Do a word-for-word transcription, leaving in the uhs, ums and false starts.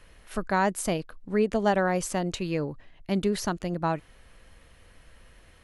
For God's sake, read the letter I send to you and do something about it.